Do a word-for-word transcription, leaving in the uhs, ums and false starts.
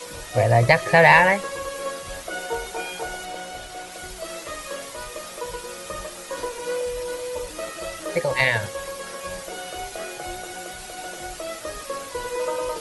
Vậy là chắc khá đá đấy. Thế còn A à?